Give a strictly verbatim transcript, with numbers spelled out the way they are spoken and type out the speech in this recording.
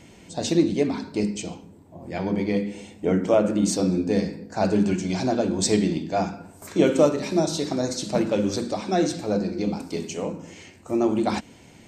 사실은 이게 맞겠죠. 야곱에게 열두 아들이 있었는데 그 아들들 중에 하나가 요셉이니까 그 열두 아들이 하나씩 하나씩 지파니까 요셉도 하나의 지파가 되는 게 맞겠죠. 그러나 우리가